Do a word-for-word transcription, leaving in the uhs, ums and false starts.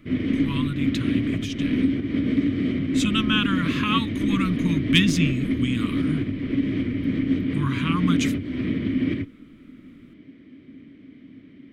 quality time each day. So no matter how quote-unquote busy we are, or how much